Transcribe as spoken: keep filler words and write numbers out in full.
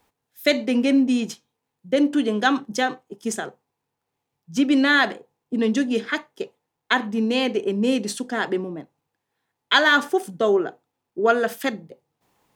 fedde gendiji dentuje ngam jam e kisal jibinaaɓe ina jogi hakke ardinede e needi sukaaɓe mumen ala fof dawla walla fedde